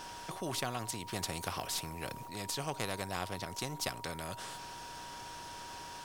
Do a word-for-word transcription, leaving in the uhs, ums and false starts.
互相让自己变成一个好新人。也之后可以再跟大家分享。今天讲的呢，